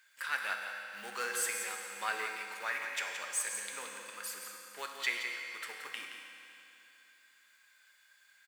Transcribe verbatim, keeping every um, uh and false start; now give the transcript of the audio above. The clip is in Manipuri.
ꯈꯥꯗ ꯃꯨꯒꯜꯁꯤꯡꯅ ꯃꯥꯂꯦꯝꯒꯤ ꯈ꯭ꯋꯥꯏꯗꯒꯤ ꯆꯥꯎꯕ ꯁꯦꯟꯃꯤꯠꯂꯣꯟ ꯑꯃꯁꯨꯡ ꯄꯣꯠ ꯆꯩ ꯄꯨꯊꯣꯛꯄꯒꯤ